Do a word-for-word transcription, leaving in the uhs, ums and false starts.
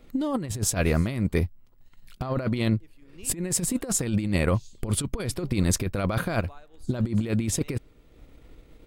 No necesariamente. Ahora bien, si necesitas el dinero, por supuesto tienes que trabajar. La Biblia dice que